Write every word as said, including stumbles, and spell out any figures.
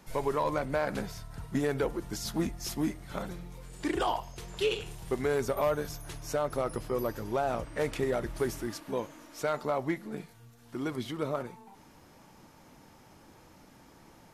But with all that madness, we end up with the sweet, sweet honey. But man, as an artist, SoundCloud can feel like a loud and chaotic place to explore. SoundCloud Weekly delivers you the honey.